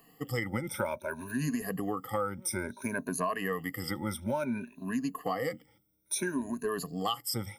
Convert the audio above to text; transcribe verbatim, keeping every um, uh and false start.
who played Winthrop, I really had to work hard to clean up his audio because it was, one, really quiet. Two, there was lots of